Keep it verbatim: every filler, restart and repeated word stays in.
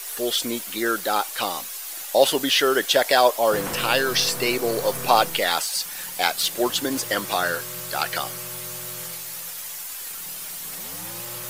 full sneak gear dot com. Also be sure to check out our entire stable of podcasts at sportsmans empire dot com.